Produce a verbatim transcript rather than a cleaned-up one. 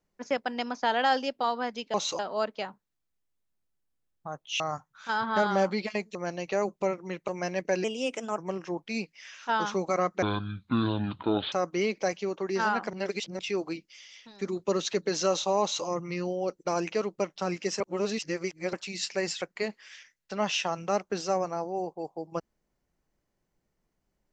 से अपन ने मसाला डाल दिया पाव भाजी का। और और क्या। अच्छा। हाँ यार मैं हाँ। भी क्या, एक तो मैंने क्या ऊपर मेरे पर मैंने पहले लिए एक नॉर्मल रोटी, हाँ। उसको करा पैन पे हल्का सा बेक, ताकि वो थोड़ी ऐसे ना हाँ। कन्नड़ की अच्छी हो गई। फिर हम्म। ऊपर उसके पिज्जा सॉस और मेयो डाल के, और ऊपर हल्के से थोड़ा सी चीज स्लाइस रख के, इतना शानदार पिज्जा बना वो, हो हो